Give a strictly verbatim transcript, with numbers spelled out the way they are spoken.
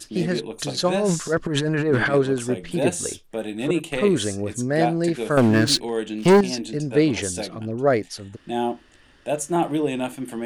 He has dissolved like representative Maybe houses like repeatedly, this, but in any case, opposing with manly firmness his invasions on the rights of the... Now, that's not really enough information.